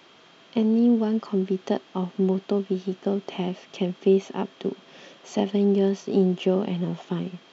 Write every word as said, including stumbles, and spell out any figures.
anyone convicted of motor vehicle theft can face up to seven years in jail and a fine